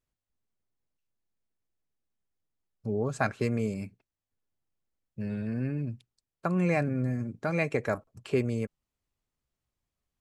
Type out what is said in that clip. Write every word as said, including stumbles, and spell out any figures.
โหสารเคมีอืมต้องเรียนต้องเรียนเกี่ยวกับเคมี